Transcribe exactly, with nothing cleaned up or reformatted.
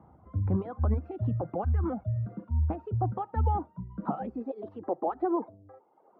¿Qué miedo con ese hipopótamo? ¡Es hipopótamo! ¡Ay, ese es el hipopótamo!